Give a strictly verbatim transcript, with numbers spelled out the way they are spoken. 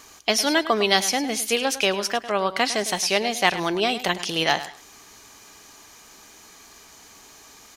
Es una combinación de estilos que busca provocar sensaciones de armonía y tranquilidad.